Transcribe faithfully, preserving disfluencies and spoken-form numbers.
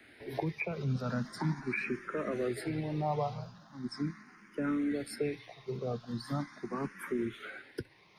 guca inzaratsi gushika abazimu n'abanzi cyangwa se kuburaguza ku bapfuye